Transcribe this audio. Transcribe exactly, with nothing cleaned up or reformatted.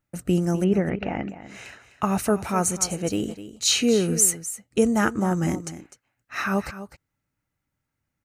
of being a leader again. Offer positivity. Choose in that moment how